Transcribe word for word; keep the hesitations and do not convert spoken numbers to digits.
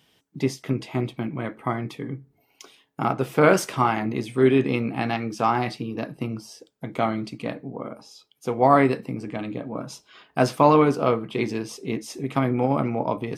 discontentment we're prone to. Uh, the first kind is rooted in an anxiety that things are going to get worse. It's a worry that things are going to get worse. As followers of Jesus, it's becoming more and more obvious